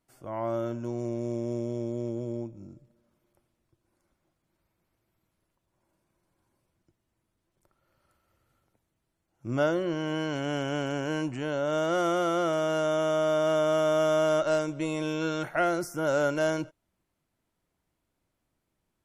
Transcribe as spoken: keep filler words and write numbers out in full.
يفعلون من جاء بالحسنة